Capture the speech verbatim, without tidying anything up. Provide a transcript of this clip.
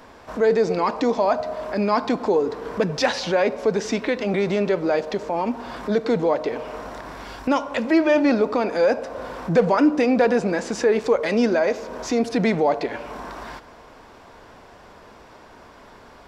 where it is not too hot and not too cold, but just right for the secret ingredient of life to form, liquid water. Now, everywhere we look on Earth, the one thing that is necessary for any life seems to be water.